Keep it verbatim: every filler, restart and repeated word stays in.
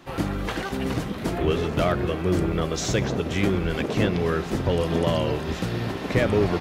It was the dark of the moon on the sixth of June in a Kenworth pulling logs. Cab over